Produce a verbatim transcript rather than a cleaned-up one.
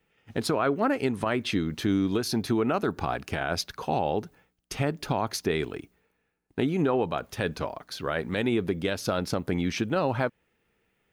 And so I want to invite you to listen to another podcast called TED Talks Daily. Now, you know about TED Talks, right? Many of the guests on Something You Should Know have